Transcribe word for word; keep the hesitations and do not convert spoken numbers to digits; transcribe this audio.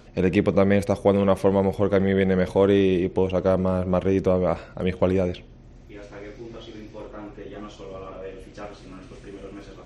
El equipo también está jugando de una forma mejor que a mí viene mejor y, y puedo sacar más, más rédito a, a mis cualidades. ¿Y hasta qué punto ha sido importante, ya no solo a la hora del fichaje, sino en estos primeros meses, la